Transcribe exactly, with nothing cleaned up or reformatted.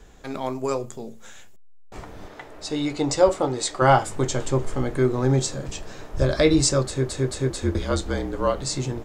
and on Whirlpool. So you can tell from this graph, which I took from a Google image search, that A D C L two two two two has been the right decision.